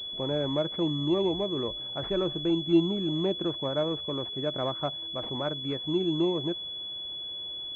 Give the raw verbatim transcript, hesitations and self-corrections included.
poner en marcha un nuevo módulo. Hacia los veintiún mil metros cuadrados con los que ya trabaja va a sumar diez mil nuevos metros